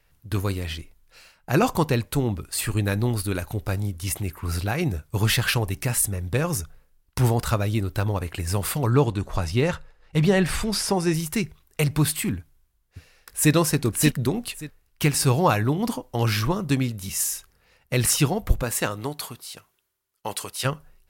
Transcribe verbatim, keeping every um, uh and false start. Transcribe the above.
de voyager. Alors quand elle tombe sur une annonce de la compagnie Disney Cruise Line recherchant des cast members, pouvant travailler notamment avec les enfants lors de croisières, eh bien elle fonce sans hésiter, elle postule. C'est dans cette optique donc qu'elle se rend à Londres en juin deux mille dix. Elle s'y rend pour passer un entretien. Entretien